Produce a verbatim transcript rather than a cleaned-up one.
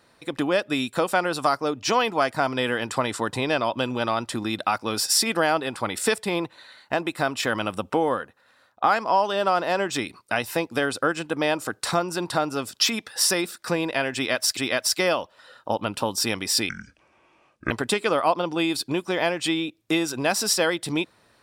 Jacob DeWitt, the co-founders of Oklo, joined Y Combinator in twenty fourteen, and Altman went on to lead Oklo's seed round in twenty fifteen and become chairman of the board. I'm all in on energy. I think there's urgent demand for tons and tons of cheap, safe, clean energy at, at scale, Altman told C N B C. In particular, Altman believes nuclear energy is necessary to meet